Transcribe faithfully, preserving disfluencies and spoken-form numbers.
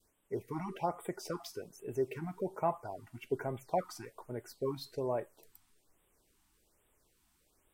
A phototoxic substance is a chemical compound which becomes toxic when exposed to light.